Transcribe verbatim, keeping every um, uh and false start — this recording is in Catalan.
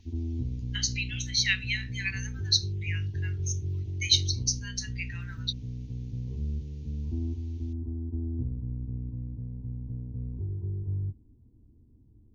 Als pinós de Xàbia li agradava descobrir el clarobscur d'eixos instants en què cau la vesprada.